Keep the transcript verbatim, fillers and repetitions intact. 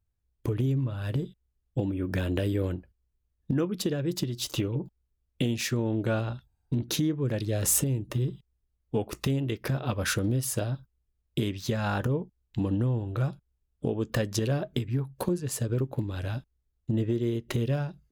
purimari omu Uganda yoona. N'obukirabe kiri kityo enshonga nk'ibura rya sente okutendeka abashomesa, ebyaro munonga obutagira ebyokukozesa birikumara nibireetera